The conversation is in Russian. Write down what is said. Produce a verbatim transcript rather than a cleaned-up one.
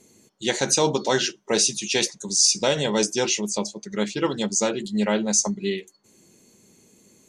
Я хотел бы также попросить участников заседания воздерживаться от фотографирования в зале Генеральной Ассамблеи.